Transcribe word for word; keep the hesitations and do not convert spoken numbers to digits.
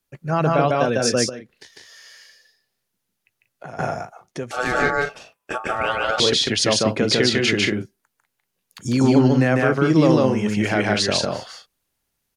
Like not, not about, about that. that. It's, it's like, like uh, develop yourself, yourself because here's the truth. truth. You, you will never be lonely if you have yourself.